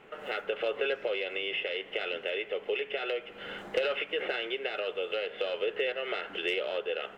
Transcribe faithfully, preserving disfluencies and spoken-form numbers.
حد فاصل پایانی شهید کلانتری تا پل کلاک، ترافیک سنگین در آزادراه صاحب تهران محدوده عادران.